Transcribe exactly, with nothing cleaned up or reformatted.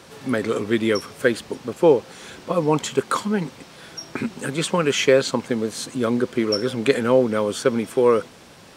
made a little video for Facebook before, but I wanted to comment. I just wanted to share something with younger people. I guess I'm getting old now. I was seventy-four